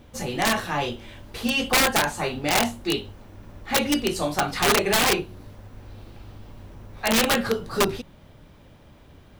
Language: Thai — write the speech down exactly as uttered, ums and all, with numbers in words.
ใส่หน้าใครพี่ก็จะใส่แมสปิดให้พี่ปิดสองสามชั้นเลยก็ได้อันนี้มันคือคือพี่